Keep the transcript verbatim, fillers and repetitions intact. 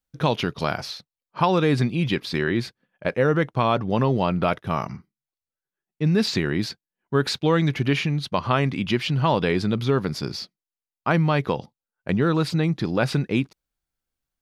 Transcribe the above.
Culture Class, Holidays in Egypt series at Arabic Pod one oh one dot com. In this series, we're exploring the traditions behind Egyptian holidays and observances. I'm Michael, and you're listening to Lesson eight.